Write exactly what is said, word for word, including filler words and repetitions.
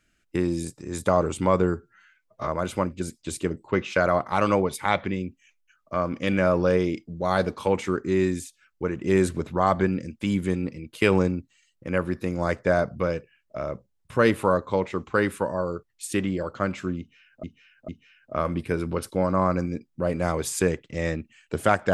his his daughter's mother. Um, I just want to just, just give a quick shout out. I don't know what's happening um, in L A, why the culture is what it is with robbing and thieving and killing and everything like that. But uh, pray for our culture, pray for our city, our country, um, because of what's going on and right now is sick. And the fact that